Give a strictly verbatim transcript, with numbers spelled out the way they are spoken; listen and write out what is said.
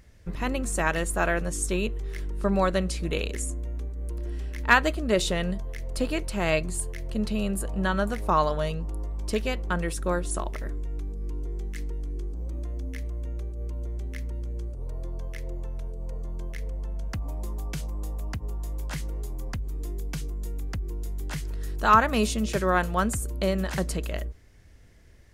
pending status that are in the state for more than two days. Add the condition, ticket tags contains none of the following, ticket underscore solver. The automation should run once in a ticket.